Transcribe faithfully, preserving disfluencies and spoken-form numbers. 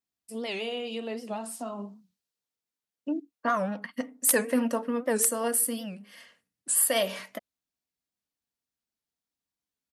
lei e legislação. Então, você perguntou para uma pessoa assim, certa.